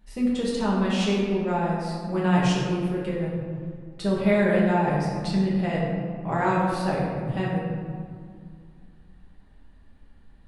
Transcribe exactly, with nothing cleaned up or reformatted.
Think just how my shape will rise when I shall be forgiven, till hair and eyes and timid head are out of sight in heaven.